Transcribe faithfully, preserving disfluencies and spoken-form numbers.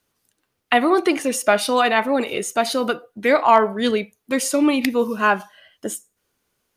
everyone thinks they're special, and everyone is special, but there are really, there's so many people who have this